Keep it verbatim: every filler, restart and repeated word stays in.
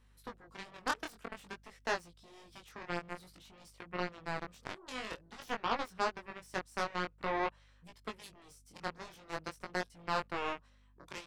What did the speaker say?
вступу України в НАТО, зокрема щодо тих тез, які я чула на зустрічі міністрів оборони на Рамштайні, дуже мало згадувалося саме про відповідність і наближення до стандартів НАТО України